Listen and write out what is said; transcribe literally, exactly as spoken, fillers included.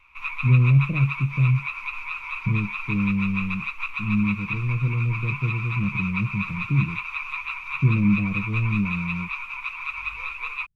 Y en la práctica, este, nosotros no solemos ver pues esos matrimonios infantiles. Sin embargo, en las